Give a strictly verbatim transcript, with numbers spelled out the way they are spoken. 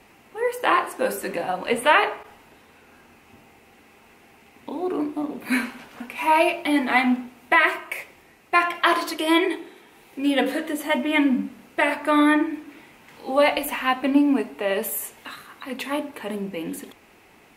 Where's that supposed to go? Is that, oh, I don't know. Okay, and I'm back, back at it again. Need to put this headband back on. What is happening with this? I tried cutting things.